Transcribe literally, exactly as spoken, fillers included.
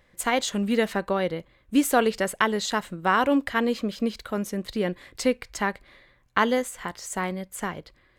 Zeit schon wieder vergeude. Wie soll ich das alles schaffen? Warum kann ich mich nicht konzentrieren? Tick, tack. Alles hat seine Zeit.